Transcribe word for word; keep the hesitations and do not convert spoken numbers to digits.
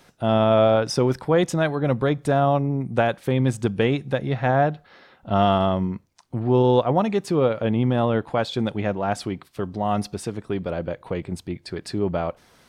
Uh, so with Quay tonight, we're going to break down that famous debate that you had. Um, we'll, I want to get to a, an emailer question that we had last week for Blonde specifically, but I bet Quay can speak to it too about